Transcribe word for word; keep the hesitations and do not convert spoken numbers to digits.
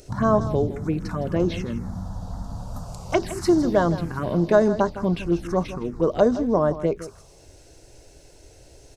powerful retardation. Exiting the roundabout and going back onto the throttle will override the